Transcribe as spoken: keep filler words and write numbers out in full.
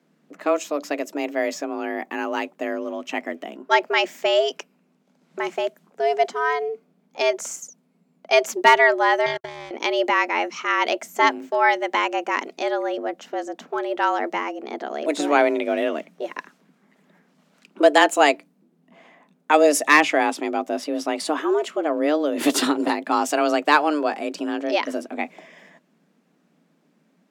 The coach looks like it's made very similar, and I like their little checkered thing. Like my fake, my fake Louis Vuitton, it's it's better leather than any bag I've had, except mm. for the bag I got in Italy, which was a twenty dollars bag in Italy. Which is why we need to go to Italy. Yeah. But that's like, I was, Asher asked me about this. He was like, so how much would a real Louis Vuitton bag cost? And I was like, that one, what, eighteen hundred dollars? Yeah. Is this, okay.